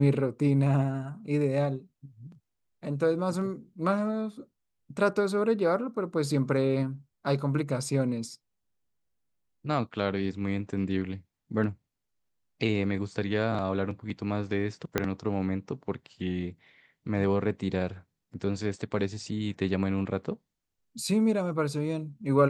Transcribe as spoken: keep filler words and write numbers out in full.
mi rutina ideal. Entonces, más, o- más o menos trato de sobrellevarlo, pero pues siempre hay complicaciones. No, claro, y es muy entendible. Bueno, eh, me gustaría hablar un poquito más de esto, pero en otro momento porque me debo retirar. Entonces, ¿te parece si te llamo en un rato? Sí, mira, me parece bien. Igual.